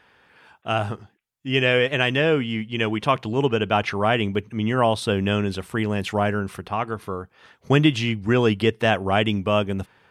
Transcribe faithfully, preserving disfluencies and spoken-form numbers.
Uh, you know, and I know you, you know, we talked a little bit about your writing, but I mean, you're also known as a freelance writer and photographer. When did you really get that writing bug? And the